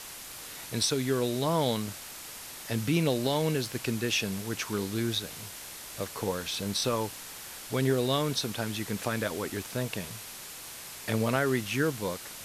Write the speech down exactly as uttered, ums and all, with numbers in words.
And so you're alone, and being alone is the condition which we're losing, of course. And so when you're alone, sometimes you can find out what you're thinking. And when I read your book,